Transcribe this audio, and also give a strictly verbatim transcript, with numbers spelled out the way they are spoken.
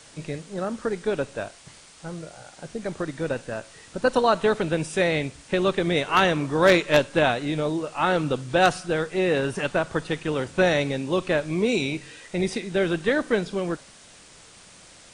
thinking, you know, I'm pretty good at that. I'm, I think I'm pretty good at that. But that's a lot different than saying, hey, look at me, I am great at that. You know, I am the best there is at that particular thing, and look at me. And you see, there's a difference when we're